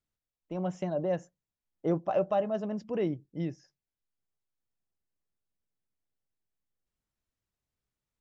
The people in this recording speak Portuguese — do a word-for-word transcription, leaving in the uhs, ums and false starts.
Tem uma cena dessa? Eu, pa- eu parei mais ou menos por aí. Isso.